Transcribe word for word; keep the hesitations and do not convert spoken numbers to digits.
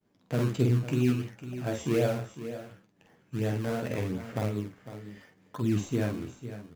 Tan Cheng Kee, Aisyah Lyana and Fang Guixiang.